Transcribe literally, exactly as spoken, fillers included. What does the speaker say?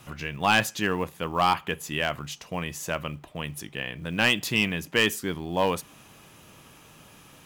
averaging. Last year with the Rockets, he averaged twenty-seven points a game. The nineteen is basically the lowest